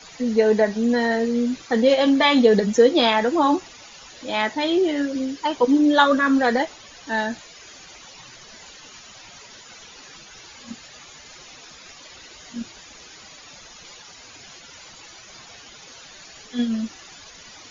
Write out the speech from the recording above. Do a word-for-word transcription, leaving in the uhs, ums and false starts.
Dự định ờ, hình như em đang dự định sửa nhà đúng không? Nhà thấy thấy cũng lâu năm rồi đấy. À, ừ.